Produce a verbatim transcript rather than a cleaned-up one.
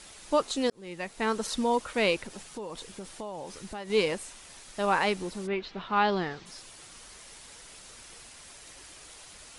Fortunately, they found a small creek at the foot of the falls, and by this they were able to reach the highlands.